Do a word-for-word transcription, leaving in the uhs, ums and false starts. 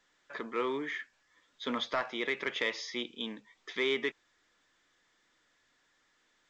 Bruges sono stati retrocessi in Tweede